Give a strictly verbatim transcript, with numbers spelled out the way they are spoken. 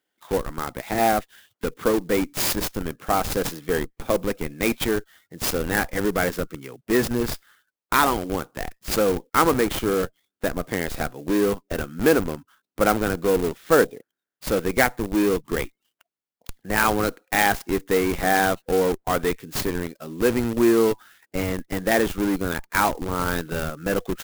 court on my behalf. The probate system and process is very public in nature, and so now everybody's up in your business. I don't want that. So I'm going to make sure that my parents have a will at a minimum, but I'm going to go a little further. So they got the will, great. Now I want to ask if they have or are they considering a living will, and, and that is really going to outline the medical